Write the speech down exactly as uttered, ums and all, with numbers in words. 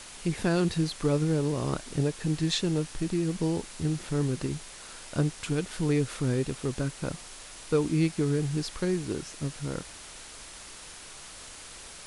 He found his brother-in-law in a condition of pitiable infirmity, and dreadfully afraid of Rebecca, though eager in his praises of her.